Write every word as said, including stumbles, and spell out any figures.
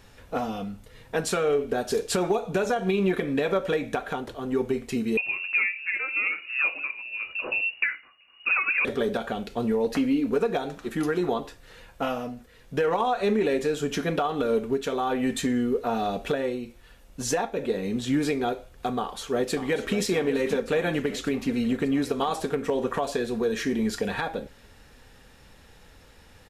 Um, and so that's it. So what does that mean? You can never play Duck Hunt on your big T V. You play Duck Hunt on your old T V with a gun if you really want. Um, there are emulators which you can download which allow you to uh, play Zapper games using a, a mouse, right? So if you get a P C emulator, play it on your big screen T V, you can use the mouse to control the crosshairs of where the shooting is going to happen.